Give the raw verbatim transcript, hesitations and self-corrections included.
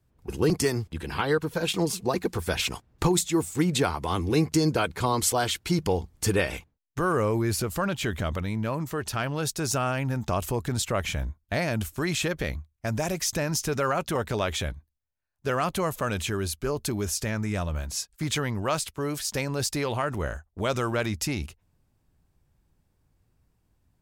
With LinkedIn, you can hire professionals like a professional. Post your free job on linkedin dot com slash people today. Burrow is a furniture company known for timeless design and thoughtful construction, and free shipping, and that extends to their outdoor collection. Their outdoor furniture is built to withstand the elements, featuring rust-proof stainless steel hardware, weather-ready teak,